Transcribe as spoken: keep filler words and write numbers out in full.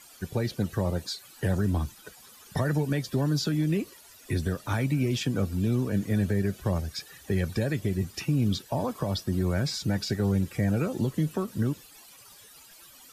replacement products every month. Part of what makes Dorman so unique is their ideation of new and innovative products. They have dedicated teams all across the U S, Mexico, and Canada looking for new